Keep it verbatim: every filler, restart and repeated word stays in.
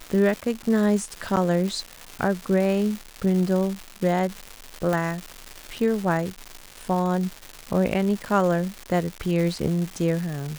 The recognized colors are gray, brindle, red, black, pure white, fawn, or any color that appears in the deerhound.